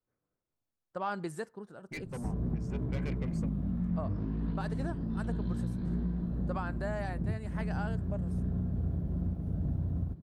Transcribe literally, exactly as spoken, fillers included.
طبعا بالذات كروت الار تي اكيد اكس. طبعا، بالذات في اخر كام سنه. اه. بعد كده عندك البروسيسور. طبعا ده يعني تاني حاجه اكبر